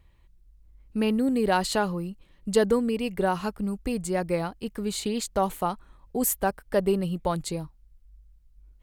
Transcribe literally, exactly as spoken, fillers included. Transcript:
ਮੈਨੂੰ ਨਿਰਾਸ਼ਾ ਹੋਈ ਜਦੋਂ ਮੇਰੇ ਗ੍ਰਾਹਕ ਨੂੰ ਭੇਜਿਆ ਗਿਆ ਇੱਕ ਵਿਸ਼ੇਸ਼ ਤੋਹਫ਼ਾ ਉਸ ਤੱਕ ਕਦੇ ਨਹੀਂ ਪਹੁੰਚਿਆ।